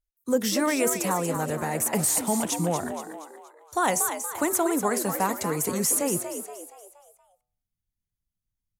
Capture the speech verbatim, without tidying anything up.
luxurious Italian leather bags, and so much more. Plus, Quince only works with factories that use safe,